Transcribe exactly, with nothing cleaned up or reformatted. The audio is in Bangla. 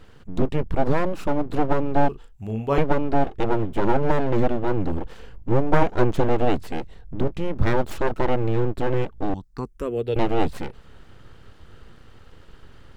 দুটি প্রধান সমুদ্র বন্দর মুম্বাই বন্দর এবং জওহরলাল নেহেরু বন্দর মুম্বাই অঞ্চলে রয়েছে। দুটি ভারত সরকারের নিয়ন্ত্রণে ও তত্ত্বাবধানে রয়েছে।